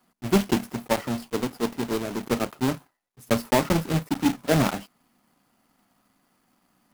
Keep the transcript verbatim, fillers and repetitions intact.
Die wichtigste Forschungsquelle zur Tiroler Literatur ist das Forschungsinstitut Brenner-Archiv.